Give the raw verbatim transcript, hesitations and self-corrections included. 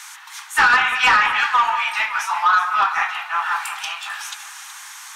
So I, yeah, I knew Moby Dick was a long book. I didn't know how many pages.